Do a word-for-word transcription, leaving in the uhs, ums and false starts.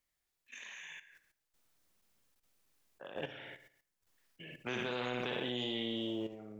Literalmente, y